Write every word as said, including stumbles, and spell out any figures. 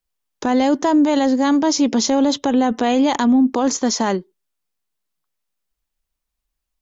Peleu també les gambes i passeu-les per la paella amb un pols de sal.